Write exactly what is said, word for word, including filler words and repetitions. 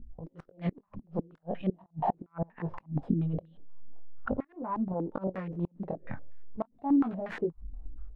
in the Hazara Afghan community. But I rambled all those years ago. What can my hostess